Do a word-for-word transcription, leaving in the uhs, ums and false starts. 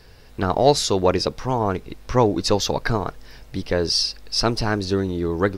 Now also, what is a pro? Pro, it's also a con, because sometimes during your regular